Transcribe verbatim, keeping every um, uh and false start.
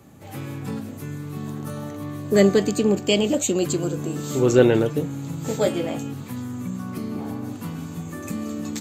गणपतीची मूर्ती आणि लक्ष्मीची मूर्ती. वजन आहे ना ते? खूप वजन आहे.